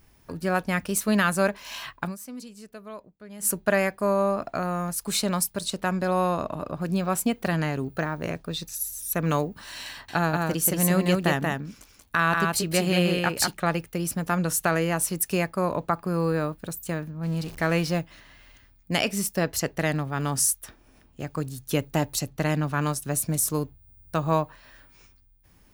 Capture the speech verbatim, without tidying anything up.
udělat nějaký svůj názor a musím říct, že to bylo úplně super jako uh, zkušenost, protože tam bylo hodně vlastně trenérů právě jakože se mnou, uh, který se věnují dětem. dětem. A ty, a příběhy, ty příběhy a příklady, které jsme tam dostali, já si vždycky jako opakuju, jo, prostě oni říkali, že neexistuje přetrénovanost jako dítěte, přetrénovanost ve smyslu toho